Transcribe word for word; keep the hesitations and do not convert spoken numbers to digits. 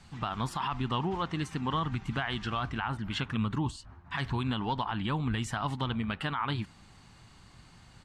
نصح بضرورة الاستمرار باتباع إجراءات العزل بشكل مدروس، حيث إن الوضع اليوم ليس أفضل مما كان عليه